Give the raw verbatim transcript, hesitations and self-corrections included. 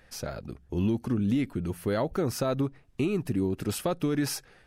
O lucro líquido foi alcançado, entre outros fatores,